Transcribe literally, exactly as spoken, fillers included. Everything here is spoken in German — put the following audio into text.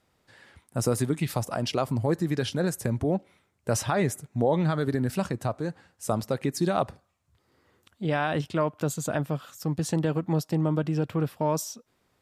Also, dass sie wirklich fast einschlafen. Heute wieder schnelles Tempo. Das heißt, morgen haben wir wieder eine flache Etappe. Samstag geht's wieder ab. Ja, ich glaube, das ist einfach so ein bisschen der Rhythmus, den man bei dieser Tour de France